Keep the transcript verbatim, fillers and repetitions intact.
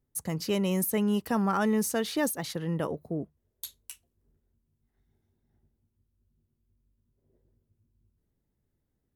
fuskanci yanayin sanyi kan ma'aunin Celsius ashirin da uku.